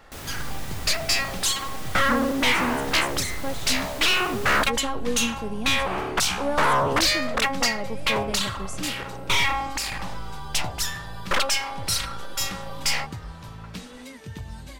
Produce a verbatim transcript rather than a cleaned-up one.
Without waiting for the answer, or else hasten to reply before they have received it.